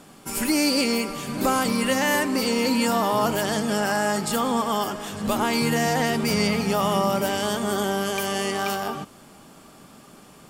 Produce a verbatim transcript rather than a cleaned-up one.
فلین باyrem yare can bayrem yare